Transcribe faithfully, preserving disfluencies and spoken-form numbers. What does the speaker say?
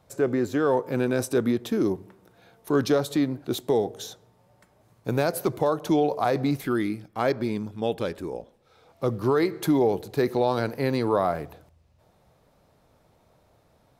S W zero and an S W two for adjusting the spokes. And that's the Park Tool I B three I-Beam multi-tool. A great tool to take along on any ride.